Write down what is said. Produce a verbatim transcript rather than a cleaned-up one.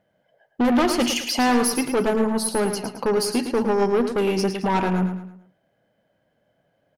Не досить, щоб сяяло світло денного сонця, коли світло голови твоєї затьмарене.